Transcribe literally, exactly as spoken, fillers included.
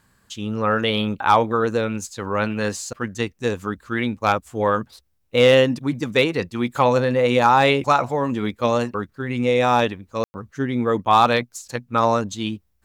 machine learning algorithms to run this predictive recruiting platform. And we debated, do we call it an A I platform? Do we call it recruiting A I? Do we call it recruiting robotics technology?